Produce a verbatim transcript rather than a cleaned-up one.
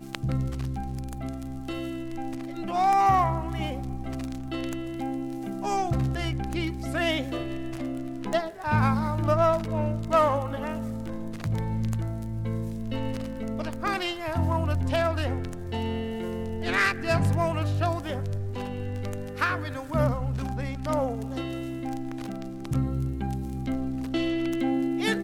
And darling, oh, they keep saying that our love won't grow now. But honey, I want to tell them, and I just want to show them, how in the world do they know that? In